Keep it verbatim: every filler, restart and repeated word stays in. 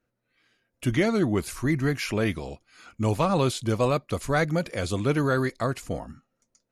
Together with Friedrich Schlegel, Novalis developed the fragment as a literary art form.